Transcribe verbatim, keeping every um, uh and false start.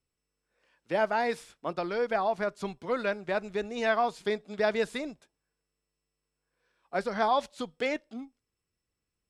Wer weiß, wenn der Löwe aufhört zum Brüllen, werden wir nie herausfinden, wer wir sind. Also hör auf zu beten,